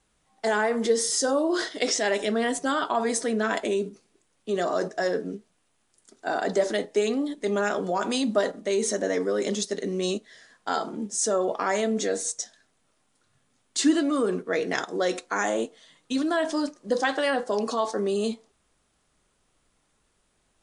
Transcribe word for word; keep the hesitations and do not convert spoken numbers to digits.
And I'm just so ecstatic. I mean, it's not obviously not a, you know, a, a, a definite thing. They might not want me, but they said that they're really interested in me. Um, so I am just to the moon right now. Like, I, even though I feel, the fact that I got a phone call from me